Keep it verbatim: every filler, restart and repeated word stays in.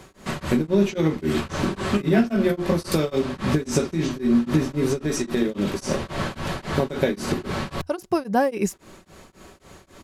І не було чого робити. І я там його просто десь за тиждень, десь днів за десять я його написав. Ось така історія. Розповідає із